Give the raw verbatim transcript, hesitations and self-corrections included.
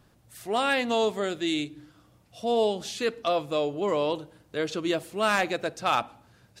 Flying over the whole ship of the world, there shall be a flag at the top